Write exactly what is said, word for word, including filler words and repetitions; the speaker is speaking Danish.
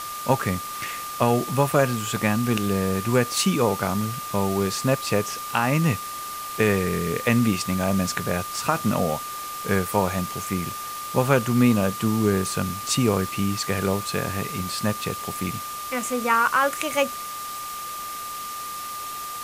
Okay. Og hvorfor er det, du så gerne vil... Øh, du er ti år gammel, og øh, Snapchats egne øh, anvisninger er, at man skal være tretten år øh, for at have en profil. Hvorfor er det, du mener, at du øh, som ti-årig pige skal have lov til at have en Snapchat-profil? Altså, jeg har aldrig rigtig